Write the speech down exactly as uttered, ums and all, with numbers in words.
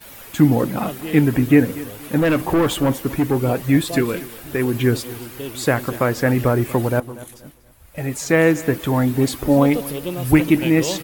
to Morgoth in the beginning. And then, of course, once the people got used to it, they would just sacrifice anybody for whatever reason. And it says that during this point, wickedness